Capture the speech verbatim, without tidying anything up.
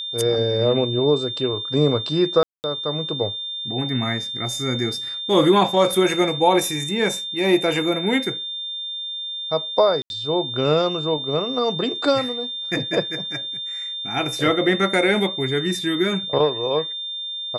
É Amém. harmonioso aqui, o clima aqui tá, tá, tá muito bom. Bom demais, graças a Deus. Pô, vi uma foto sua jogando bola esses dias. E aí, tá jogando muito? Rapaz, jogando, jogando, não, brincando, né? Nada, você joga bem pra caramba, pô. Já vi você jogando? Ô, louco.